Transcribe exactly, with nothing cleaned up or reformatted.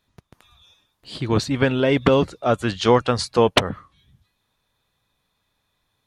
He was even labelled as the Jordan Stopper.